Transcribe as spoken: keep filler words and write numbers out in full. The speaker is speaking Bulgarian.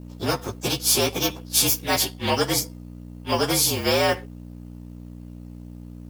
Има по три-четири чист, значи мога да, мога да живея